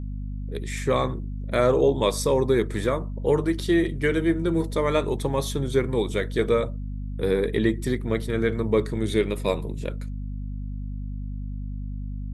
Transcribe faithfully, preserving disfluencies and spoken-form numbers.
E, Şu an eğer olmazsa orada yapacağım. Oradaki görevim de muhtemelen otomasyon üzerine olacak ya da e, elektrik makinelerinin bakımı üzerine falan olacak.